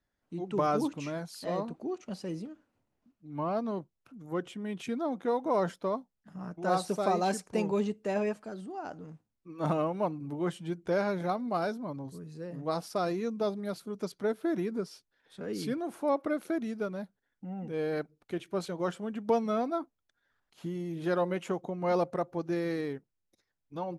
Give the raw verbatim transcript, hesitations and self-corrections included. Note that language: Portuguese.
E O tu básico, curte? né? É, tu Só, curte um açaizinho? mano, vou te mentir, não, que eu gosto, ó. Ah, O tá. Se tu açaí, falasse que tem tipo, gosto de terra, eu ia ficar zoado, mano. não, mano, gosto de terra jamais, mano. Pois é. O açaí é uma das minhas frutas preferidas. Isso Se aí. não for a preferida, né? Hum. É, porque, tipo assim, eu gosto muito de banana, que geralmente eu como ela pra poder não